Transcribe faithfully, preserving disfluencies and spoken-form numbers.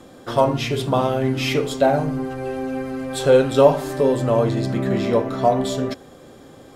Conscious mind shuts down, turns off those noises because you're concentrating